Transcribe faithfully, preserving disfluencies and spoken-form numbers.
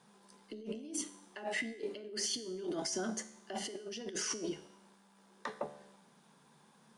L'église, appuyée elle aussi au mur d'enceinte, a fait l'objet de fouilles.